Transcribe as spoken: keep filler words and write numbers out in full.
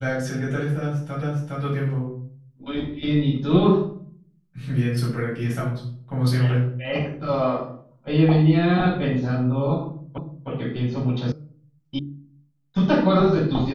Hola Axel, ¿qué tal estás? Tantas, tanto tiempo. Muy bien, ¿y tú? Bien, súper, aquí estamos, como siempre. Perfecto. Oye, venía pensando, porque pienso muchas. ¿Tú te acuerdas de tus días?